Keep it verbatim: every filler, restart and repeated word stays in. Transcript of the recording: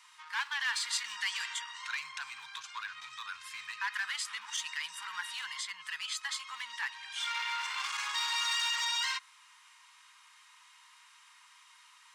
Cámara sesenta y ocho. treinta minutos por el mundo del cine. A través de música, informaciones, entrevistas y comentarios.